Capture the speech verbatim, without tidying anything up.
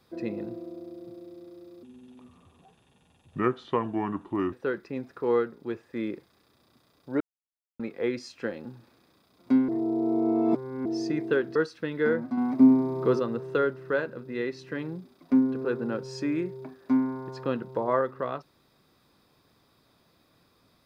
thirteen. Next, I'm going to play the thirteenth chord with the root on the A string. C thirteen. First finger goes on the third fret of the A string to play the note C. It's going to bar across.